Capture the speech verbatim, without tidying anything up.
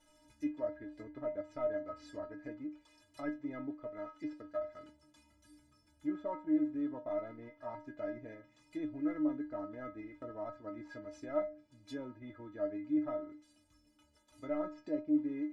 ਇੱਕ ਵਾਰ ਫਿਰ ਤੋਂ ਤੁਹਾਡਾ ਸਾਰਿਆਂ ਦਾ ਸਵਾਗਤ ਹੈ ਜੀ। ਅੱਜ ਦੀਆਂ ਮੁੱਖ ਖਬਰਾਂ ਇਸ ਪ੍ਰਕਾਰ ਹਨ। ਨਿਊ ਸਾਊਥ ਵੇਲਜ਼ ਦੇ ਵਪਾਰਾਂ ਨੇ ਆਸ ਜਤਾਈ ਹੈ ਕਿ ਹੁਨਰਮੰਦ ਕਾਮਿਆਂ ਦੇ ਪ੍ਰਵਾਸ ਵਾਲੀ ਸਮੱਸਿਆ ਜਲਦ ਹੀ ਹੋ ਜਾਵੇਗੀ ਹੱਲ। ਬ੍ਰਾਂਚ ਸਟੈਕਿੰਗ ਦੇ